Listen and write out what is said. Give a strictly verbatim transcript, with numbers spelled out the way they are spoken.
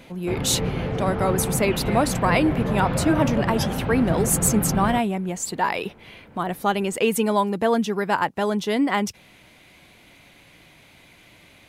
Dorrigo has received the most rain, picking up two hundred eighty-three mils since nine a m yesterday. Minor flooding is easing along the Bellinger River at Bellingen and